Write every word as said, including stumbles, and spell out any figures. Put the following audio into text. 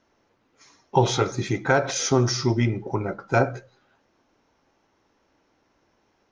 Els certificats són sovint connectat